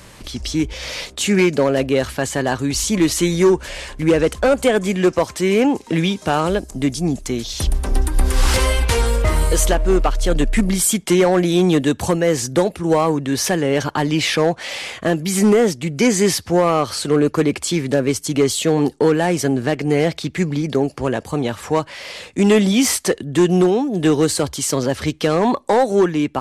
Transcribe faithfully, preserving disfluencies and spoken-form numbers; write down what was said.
Équipier tué dans la guerre face à la Russie, le C I O lui avait interdit de le porter. Lui parle de dignité. Cela peut partir de publicités en ligne, de promesses d'emploi ou de salaires alléchants. Un business du désespoir, selon le collectif d'investigation All Eyes on Wagner, qui publie donc pour la première fois une liste de noms de ressortissants africains enrôlés par